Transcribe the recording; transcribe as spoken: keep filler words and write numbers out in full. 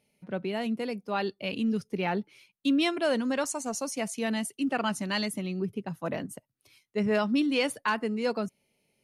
propiedad intelectual e industrial y miembro de numerosas asociaciones internacionales en lingüística forense. Desde dos mil diez ha atendido con